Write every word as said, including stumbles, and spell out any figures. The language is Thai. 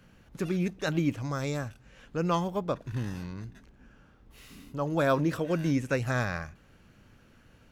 จะไปยึดอดีตทำไมอ่ะแล้วน้องเขาก็แบบน้องแววนี่เขาก็ดีจะตายห่า